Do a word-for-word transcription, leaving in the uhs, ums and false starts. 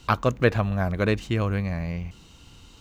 อ่ะก็ไปทำงานก็ได้เที่ยวด้วยไง